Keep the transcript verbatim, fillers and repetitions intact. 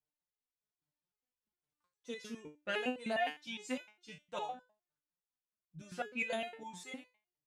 चशु। पहला किला है ची से चित्तौड़, दूसरा किला है कू से